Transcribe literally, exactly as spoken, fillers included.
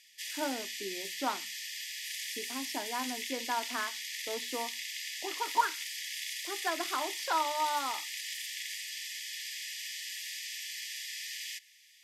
特别壮。其他小鸭们见到它，都说呱呱呱，它长得好丑哦。